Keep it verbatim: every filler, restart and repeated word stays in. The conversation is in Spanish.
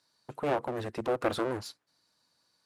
Cuidado con ese tipo de personas.